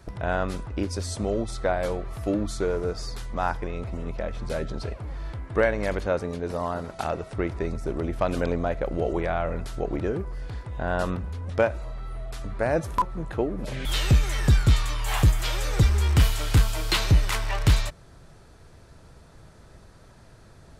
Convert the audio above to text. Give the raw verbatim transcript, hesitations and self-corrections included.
Um, it's a small-scale, full-service marketing and communications agency. Branding, advertising and design are the three things that really fundamentally make up what we are and what we do. Um, but bad's fucking cool, man.